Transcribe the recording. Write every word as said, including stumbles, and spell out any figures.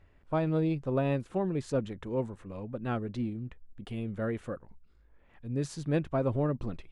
Finally, the lands formerly subject to overflow, but now redeemed, became very fertile. And this is meant by the Horn of Plenty.